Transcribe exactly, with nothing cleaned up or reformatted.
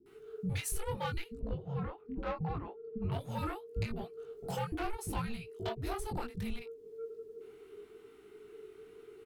মিশ্র মানে ଗହ୍ୱର ଡଗର ନହର ଏବଂ ଖଣ୍ଡର ଶୈଳୀ ଅଭ୍ୟାସ କରିଥିଲେ।